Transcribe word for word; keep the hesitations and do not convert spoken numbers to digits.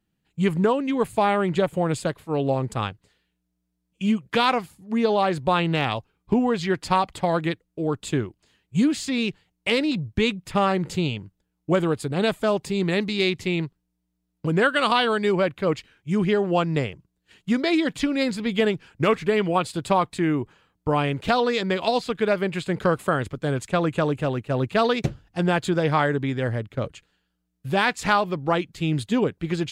You've known you were firing Jeff Hornacek for a long time. You got to realize by now who was your top target or two. You see any big-time team, whether it's an N F L team, an N B A team, when they're going to hire a new head coach, you hear one name. You may hear two names at the beginning. Notre Dame wants to talk to Brian Kelly, and they also could have interest in Kirk Ferentz, but then it's Kelly, Kelly, Kelly, Kelly, Kelly, and that's who they hire to be their head coach. That's how the right teams do it, because it's